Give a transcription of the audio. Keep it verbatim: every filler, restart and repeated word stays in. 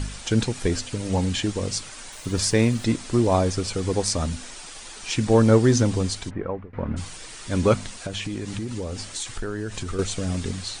gentle-faced young woman she was, with the same deep blue eyes as her little son. She bore no resemblance to the elder woman, and looked, as she indeed was, superior to her surroundings.